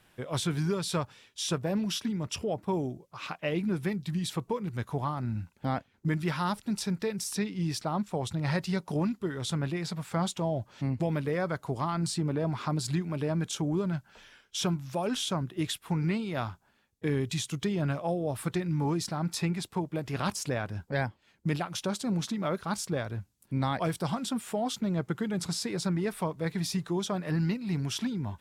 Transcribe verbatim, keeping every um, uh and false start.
og så videre. Så, så hvad muslimer tror på, er ikke nødvendigvis forbundet med Koranen. Nej. Men vi har haft en tendens til i islamforskning at have de her grundbøger, som man læser på første år, mm. hvor man lærer, hvad Koranen siger, man lærer Muhammeds liv, man lærer metoderne, som voldsomt eksponerer øh, de studerende over for den måde, islam tænkes på blandt de retslærte. Ja. Men langt største af muslimer er jo ikke retslærte. Nej. Og efterhånden som forskning er begyndt at interessere sig mere for, hvad kan vi sige, gåsøjne almindelige muslimer,